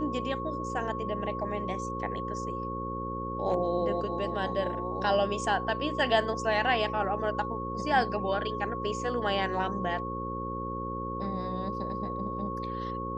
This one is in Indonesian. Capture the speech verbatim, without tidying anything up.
Jadi aku sangat tidak merekomendasikan itu sih. Oh. The Good Bad Mother. Kalau misal, tapi tergantung selera ya. Kalau menurut aku sih agak boring karena pace-nya lumayan lambat.